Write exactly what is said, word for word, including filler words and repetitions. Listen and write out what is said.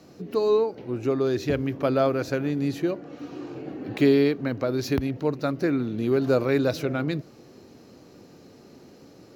Todo, yo lo decía en mis palabras al inicio, que me parece importante el nivel de relacionamiento.